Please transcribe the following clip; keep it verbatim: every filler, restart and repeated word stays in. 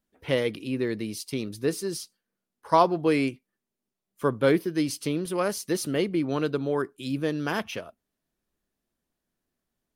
peg either of these teams. This is probably, for both of these teams, Wes, this may be one of the more even matchup.